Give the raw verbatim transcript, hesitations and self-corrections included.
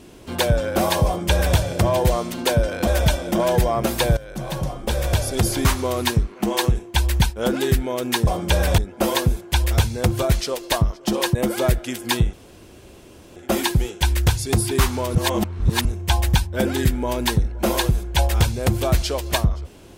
bad. Oh, I'm bad. Oh, I'm bad. Oh, I'm bad. Since the morning, morning, early morning, morning, morning. I never chop am, chop, never give me, give me. Since the morning, early morning, morning. I never chop am.